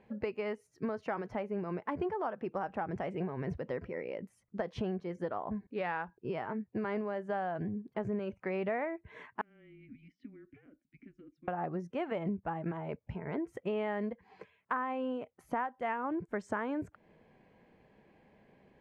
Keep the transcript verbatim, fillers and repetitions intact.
biggest, most traumatizing moment. I think a lot of people have traumatizing moments with their periods that changes it all. Yeah. Yeah. Mine was um as an eighth grader. I used to wear pads because that's what I was given by my parents. And I sat down for science